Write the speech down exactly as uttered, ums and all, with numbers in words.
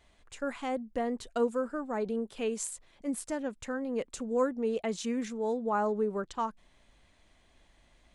her head bent over her writing case instead of turning it toward me as usual while we were talking.